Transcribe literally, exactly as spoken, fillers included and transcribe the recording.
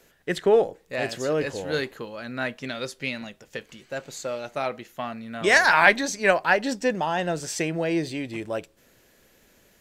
It's cool. Yeah, it's, it's really cool. It's really cool. And, like, you know, this being, like, the fiftieth episode, I thought it'd be fun, you know? Yeah, I just, you know, I just did mine. I was the same way as you, dude. Like,